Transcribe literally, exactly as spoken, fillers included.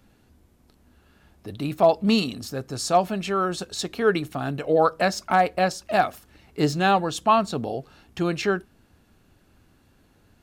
The default means that the Self-Insurers Security Fund, or S I S F, is now responsible to ensure